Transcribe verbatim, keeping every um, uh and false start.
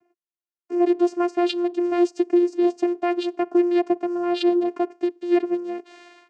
Наряду с массажной гимнастикой известен также такой метод омоложения, как тейпирование.